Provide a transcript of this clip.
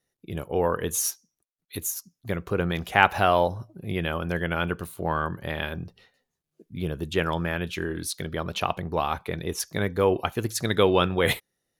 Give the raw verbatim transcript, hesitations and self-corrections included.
you know, or it's it's going to put them in cap hell, you know, and they're going to underperform, and you know the general manager is going to be on the chopping block, and it's going to go. I feel like it's going to go one way